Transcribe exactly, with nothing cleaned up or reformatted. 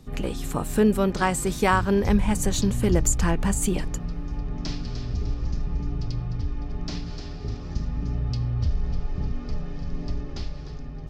vor fünfunddreißig Jahren im hessischen Philippsthal passiert.